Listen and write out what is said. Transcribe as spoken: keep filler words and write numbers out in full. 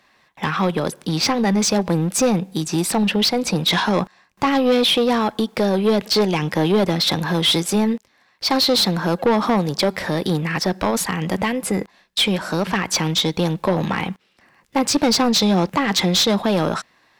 然后有以上的那些文件以及送出申请之后，大约需要一个月至两个月的审核时间。像是审核过后，你就可以拿着 B O S A N 的单子去合法强值店购买。那基本上只有大城市会有